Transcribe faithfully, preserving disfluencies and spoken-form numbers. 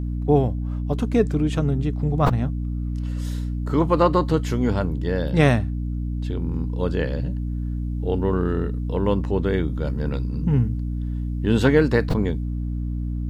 오, 어떻게 들으셨는지 궁금하네요. 그것보다도 더 중요한 게 예. 지금 어제 오늘 언론 보도에 의하면은 음. 윤석열 대통령